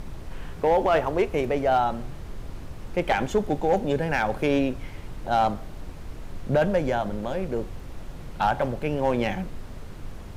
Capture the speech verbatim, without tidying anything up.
Cô Út ơi, không biết thì bây giờ cái cảm xúc của cô Út như thế nào khi uh, đến bây giờ mình mới được ở trong một cái ngôi nhà